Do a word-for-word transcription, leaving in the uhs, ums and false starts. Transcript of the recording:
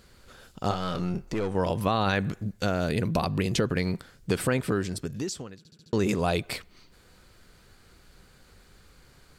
um, the overall vibe, uh, you know, Bob reinterpreting the Frank versions, but this one is really like